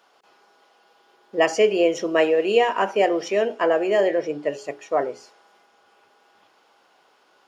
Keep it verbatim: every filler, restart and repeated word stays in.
La serie en su mayoría hace alusión a la vida de los intersexuales.